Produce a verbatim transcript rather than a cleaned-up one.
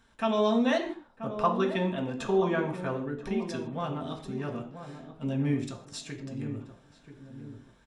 Come along then. The publican and the tall young fellow repeated one after the other, and they moved up the street together.